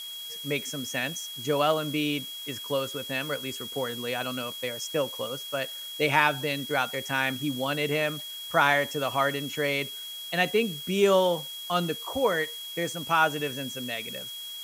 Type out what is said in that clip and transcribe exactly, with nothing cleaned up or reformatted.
makes some sense. Joel Embiid is close with him, or at least reportedly. I don't know if they are still close, but they have been throughout their time. He wanted him prior to the Harden trade. And I think Beal on the court, there's some positives and some negatives.